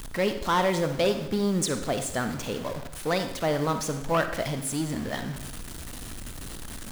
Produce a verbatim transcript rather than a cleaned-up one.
Great platters of baked beans were placed on the table, flanked by the lumps of pork that had seasoned them.